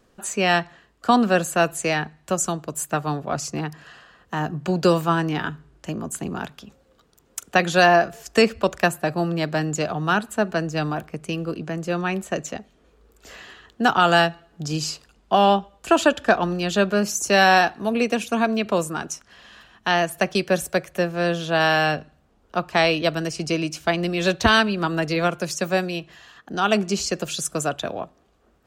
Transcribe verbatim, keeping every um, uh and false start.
Konwersacje to są podstawą właśnie budowania tej mocnej marki. Także w tych podcastach u mnie będzie o marce, będzie o marketingu i będzie o mindsetie. No ale dziś o troszeczkę o mnie, żebyście mogli też trochę mnie poznać. Z takiej perspektywy, że okej, okay, ja będę się dzielić fajnymi rzeczami, mam nadzieję wartościowymi, no ale gdzieś się to wszystko zaczęło.